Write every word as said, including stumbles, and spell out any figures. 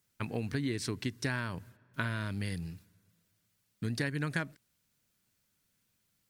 นามองค์พระเยซูคริสต์เจ้าอาเมนหนุนใจพี่น้องครับ